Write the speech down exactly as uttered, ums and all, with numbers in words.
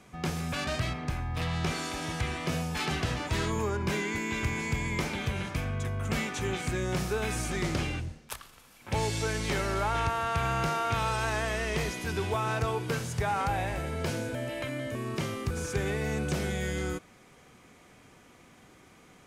You and me, two creatures in the sea. Open your eyes to the wide open sky.